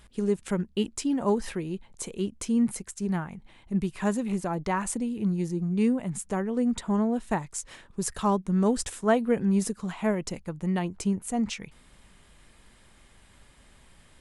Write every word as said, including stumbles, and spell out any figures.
He lived from eighteen oh three to eighteen sixty-nine, and because of his audacity in using new and startling tonal effects, was called the most flagrant musical heretic of the nineteenth century.